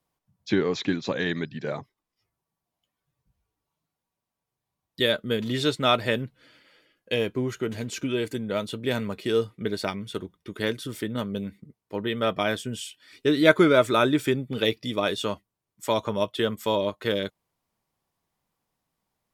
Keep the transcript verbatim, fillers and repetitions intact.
til at skille sig af med de der. Ja, men lige så snart han, øh, bueskytten, han skyder efter din ørn, så bliver han markeret med det samme, så du, du kan altid finde ham, men problemet er bare, jeg synes, jeg, jeg kunne i hvert fald aldrig finde den rigtige vej så, for at komme op til ham, for at kan